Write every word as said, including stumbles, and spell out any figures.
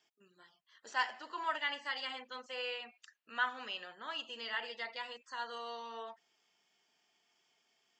Vale. O sea, ¿tú cómo organizarías entonces más o menos, ¿no? Itinerario, ya que has estado